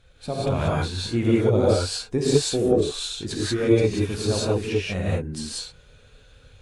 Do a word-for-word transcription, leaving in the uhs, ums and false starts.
Sometimes, even worse, this force is created for selfish ends.